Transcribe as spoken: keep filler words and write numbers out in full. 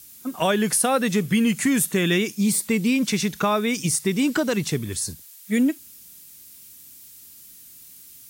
Aylık sadece bin iki yüz T L'ye istediğin çeşit kahveyi istediğin kadar içebilirsin. Günlük